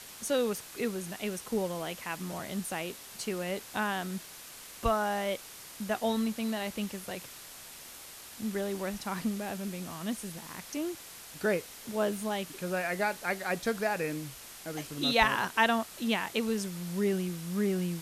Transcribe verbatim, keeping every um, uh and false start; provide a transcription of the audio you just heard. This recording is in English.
so it was it was it was cool to like have more insight to it. Um, but the only thing that I think is like really worth talking about, if I'm being honest, is the acting. Great. Was like because I, I got I, I took that in at least for the most yeah part. I don't yeah it was really really